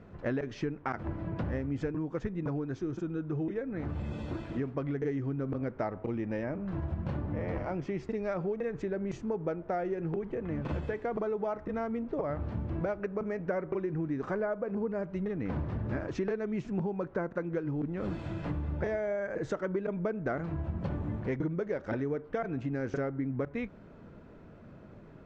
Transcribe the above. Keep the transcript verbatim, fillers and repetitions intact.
Election Act. Eh, minsan ho kasi di na ho nasusunod ho yan eh. Yung paglagay ho ng mga tarpaulin na yan. Eh, ang sisti nga ho yan, sila mismo, bantayan ho yan eh. At teka, baluarte namin to ah. Bakit ba may tarpaulin ho dito? Kalaban ho natin yan eh. Ah, sila na mismo ho magtatanggal ho nyo. Kaya sa kabilang banda, eh kumbaga, kaliwat ka ng sinasabing batik.